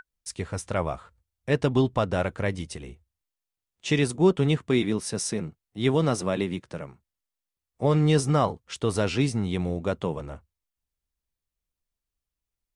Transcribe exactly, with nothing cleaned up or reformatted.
Маршалловских островах. Это был подарок родителей. Через год у них появился сын, его назвали Виктором. Он не знал, что за жизнь ему уготована.